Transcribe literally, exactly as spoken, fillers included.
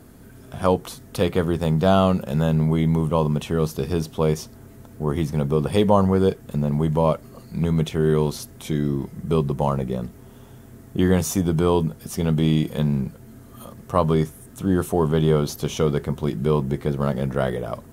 helped take everything down, and then we moved all the materials to his place where he's going to build a hay barn with it, and then we bought new materials to build the barn again. You're going to see the build. It's going to be in probably three or four videos to show the complete build because we're not going to drag it out.